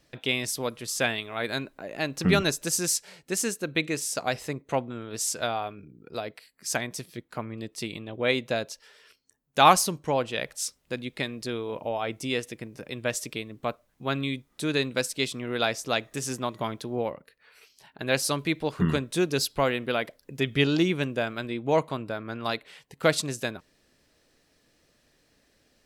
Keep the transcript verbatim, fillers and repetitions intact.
against what you're saying, right? And and to be mm. honest, this is this is the biggest, I think, problem with um like scientific community, in a way that there are some projects that you can do or ideas that can investigate, but when you do the investigation, you realize like this is not going to work. And there's some people who mm. can do this project and be like, they believe in them and they work on them, and like the question is then,